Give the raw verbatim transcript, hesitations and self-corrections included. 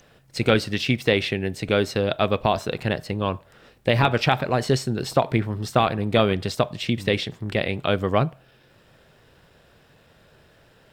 to go to the tube station and to go to other parts that are connecting on. They have a traffic light system that stop people from starting and going to stop the tube station from getting overrun.